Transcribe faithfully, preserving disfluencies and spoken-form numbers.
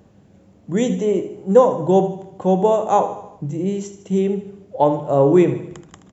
we did not go cobble out this team on a whim